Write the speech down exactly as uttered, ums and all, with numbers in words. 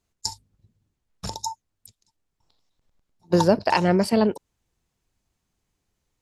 بالظبط. انا مثلا